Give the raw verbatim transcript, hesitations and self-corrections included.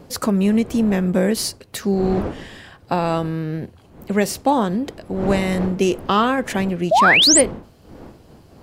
community members to um, respond when they are trying to reach out, so that